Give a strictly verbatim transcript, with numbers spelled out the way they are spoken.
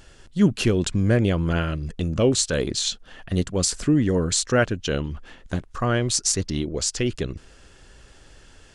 You killed many a man in those days, and it was through your stratagem that Priam's city was taken.